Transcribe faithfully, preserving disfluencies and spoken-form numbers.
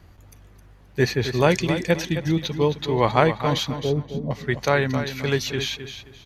This is likely attributable to a high concentration of retirement villages.